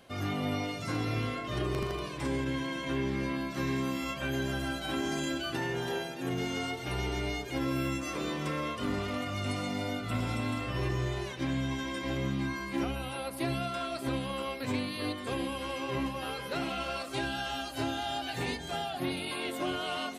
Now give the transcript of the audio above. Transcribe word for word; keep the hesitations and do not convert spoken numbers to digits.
Zasia som Žito, Zasia som Žito, vyšla